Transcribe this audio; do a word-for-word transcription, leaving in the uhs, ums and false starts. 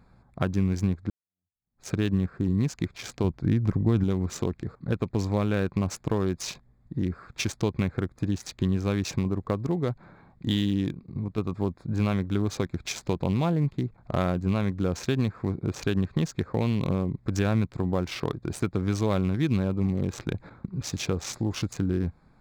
Один из них для средних и низких частот, и другой для высоких. Это позволяет настроить их частотные характеристики независимо друг от друга. И вот этот вот динамик для высоких частот, он маленький, а динамик для средних, средних низких, он э, по диаметру большой. То есть это визуально видно. Я думаю, если сейчас слушатели